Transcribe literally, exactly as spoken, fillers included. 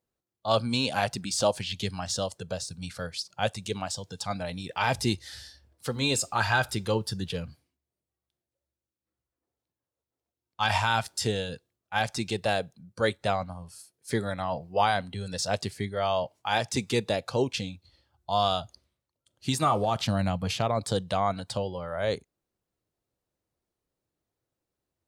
of me, I have to be selfish and give myself the best of me first. I have to give myself the time that I need. I have to, for me, it's I have to go to the gym. I have to, I have to get that breakdown of figuring out why I'm doing this. I have to figure out, I have to get that coaching. Uh, he's not watching right now, but shout out to Don Natola, right?